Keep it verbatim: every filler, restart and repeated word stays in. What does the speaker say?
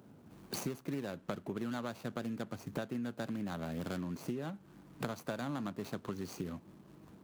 Si és cridat per cobrir una baixa per incapacitat indeterminada i renuncia, restarà en la mateixa posició.